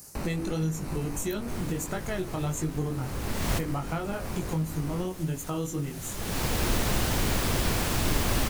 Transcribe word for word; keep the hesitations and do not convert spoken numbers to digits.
Dentro de su producción destaca el Palacio Brunel, Embajada y Consulado de Estados Unidos.